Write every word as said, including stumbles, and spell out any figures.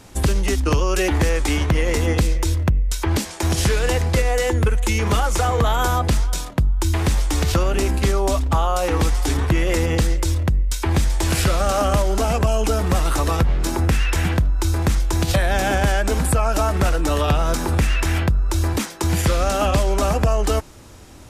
Tunjitore kabine Şöhretlerin bir kıyım azalap Toreki o aylık tünge Şaulap aldı mahabat Enim sağanların alat Şaulap aldı